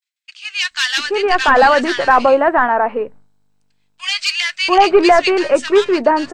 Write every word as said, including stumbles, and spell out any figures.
देखील या कालावधीत राबविला जाणार आहे. पुणे जिल्ह्यातील एकवीस विधानसभा